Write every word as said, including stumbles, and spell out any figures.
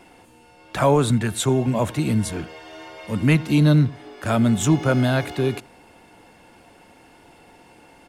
Tausende zogen auf die Insel. Und mit ihnen kamen Supermärkte,